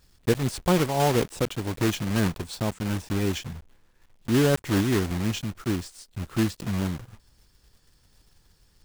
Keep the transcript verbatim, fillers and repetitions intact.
Yet in spite of all that such a vocation meant of self-renunciation, year after year the mission priests increased in number.